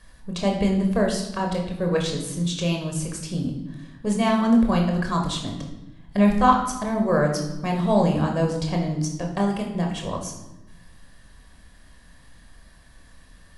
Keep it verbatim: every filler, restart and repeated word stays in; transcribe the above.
which had been the first object of her wishes since Jane was sixteen, was now on the point of accomplishment, and her thoughts and her words ran wholly on those attendants of elegant nuptials.